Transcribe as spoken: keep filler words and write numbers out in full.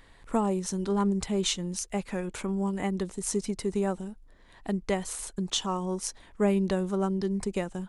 Cries and lamentations echoed from one end of the city to the other, and death and Charles reigned over London together.